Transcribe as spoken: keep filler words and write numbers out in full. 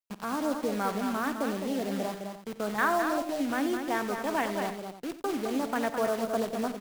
ஆரோக்கியமாகவும் மாற்றணும்னு விரும்புறேன். இப்போ நான் உங்களுக்கு மணி ஸ்டாம்புக்கு வழங்குறேன். இப்போ என்ன பண்ண போறோம்னு சொல்லட்டுமா?